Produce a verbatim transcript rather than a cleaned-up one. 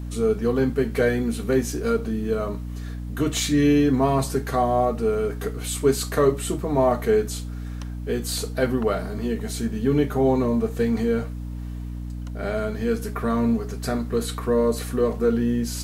the, the Olympic Games, uh, the um, Gucci, MasterCard, uh, Swiss Coop supermarkets. It's everywhere. And here you can see the unicorn on the thing here. And here's the crown with the Templars cross, fleur de lis.